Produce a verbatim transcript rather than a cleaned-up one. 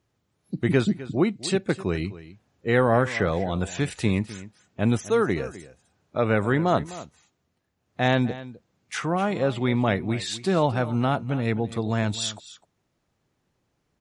Because we typically air our show on the fifteenth and the thirtieth of every month. And try as we might, we still have not been able to land